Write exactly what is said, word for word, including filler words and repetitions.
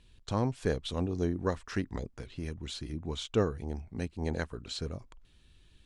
Tom Phipps, under the rough treatment that he had received, was stirring and making an effort to sit up.